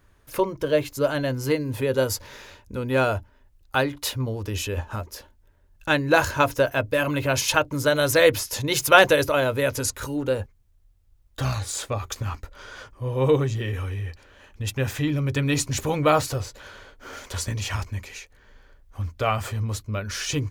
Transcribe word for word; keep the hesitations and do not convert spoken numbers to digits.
Pfund recht so einen Sinn für das, nun ja, Altmodische hat. Ein lachhafter, erbärmlicher Schatten seiner selbst. Nichts weiter ist euer wertes Krude. Das war knapp. Oh je, oh je. Nicht mehr viel und mit dem nächsten Sprung war's das. Das nenne ich hartnäckig. Und dafür mussten mein Schinken